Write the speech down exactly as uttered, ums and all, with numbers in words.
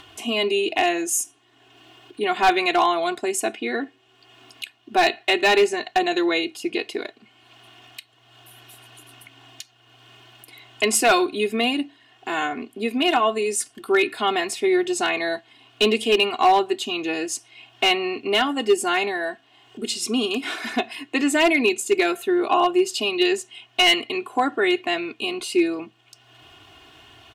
handy as, you know, having it all in one place up here. But that isn't another way to get to it. And so you've made um, you've made all these great comments for your designer, indicating all of the changes. And now the designer, which is me, the designer needs to go through all of these changes and incorporate them into